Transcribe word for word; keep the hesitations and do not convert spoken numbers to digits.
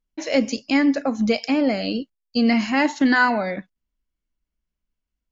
At the end of the alley in half an hour.